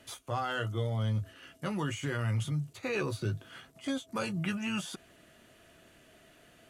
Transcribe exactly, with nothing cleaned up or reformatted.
fire going, and we're sharing some tales that just might give you some